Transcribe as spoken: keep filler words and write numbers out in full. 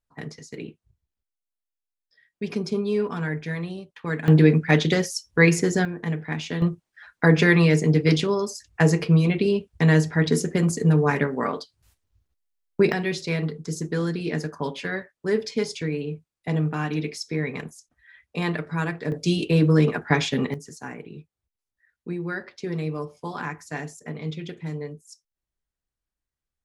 authenticity. We continue on our journey toward undoing prejudice, racism, and oppression, our journey as individuals, as a community, and as participants in the wider world. We understand disability as a culture, lived history, and embodied experience, and a product of de-abling oppression in society. We work to enable full access and interdependence